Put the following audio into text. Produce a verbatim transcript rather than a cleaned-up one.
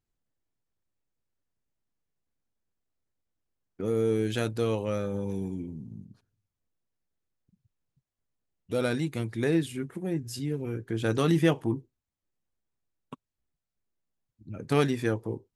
Euh, j'adore euh, dans la ligue anglaise, je pourrais dire euh, que j'adore Liverpool. J'adore Liverpool.